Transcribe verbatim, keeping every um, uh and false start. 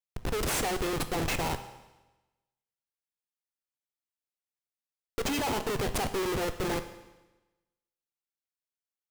Page sliders one shot. Vegeta often gets up in the middle of the night.